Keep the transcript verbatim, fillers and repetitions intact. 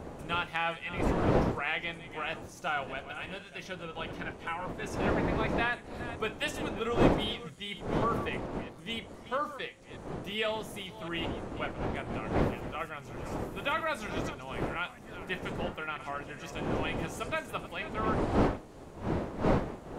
not have any sort of dragon breath style weapon. I know that they showed the like kind of power fist and everything like that, but this would literally be the perfect, the perfect D L C three weapon. We got the dog rounds. Yeah, the dog rounds are just, the dog rounds are just annoying. They're not difficult. They're not hard. They're just annoying because sometimes the flamethrower